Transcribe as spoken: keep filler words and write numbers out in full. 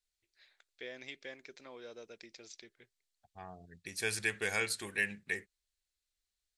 Pen ही pen कितना हो जाता था टीचर्स डे पे। हाँ, टीचर्स डे पे हर स्टूडेंट एक